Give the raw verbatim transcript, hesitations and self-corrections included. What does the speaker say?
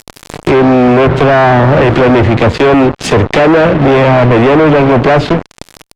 En nuestra planificación cercana, de a mediano y largo plazo,